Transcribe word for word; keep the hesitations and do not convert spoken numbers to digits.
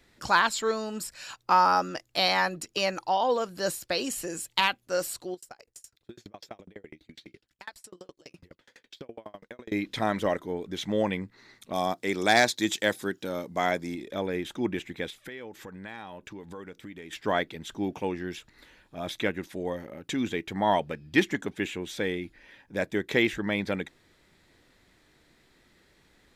classrooms, um, and in all of the spaces at the school sites. So this is about solidarity as you see it. Absolutely. Yep. So um, L A Times article this morning, uh, a last-ditch effort uh, by the L A School District has failed for now to avert a three-day strike and school closures uh, scheduled for uh, Tuesday, tomorrow. But district officials say that their case remains under